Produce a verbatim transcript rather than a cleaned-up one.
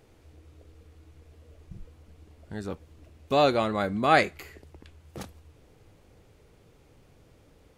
There's a bug on my mic.